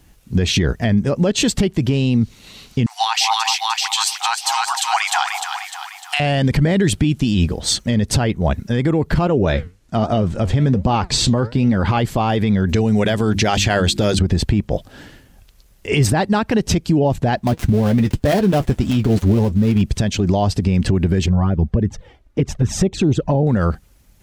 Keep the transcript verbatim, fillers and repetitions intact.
this year. And let's just take the game in Washington, which is October twenty-ninth. And the Commanders beat the Eagles in a tight one. And they go to a cutaway uh, of, of him in the box smirking or high-fiving or doing whatever Josh Harris does with his people. Is that not going to tick you off that much more? I mean, it's bad enough that the Eagles will have maybe potentially lost a game to a division rival, but it's it's the Sixers owner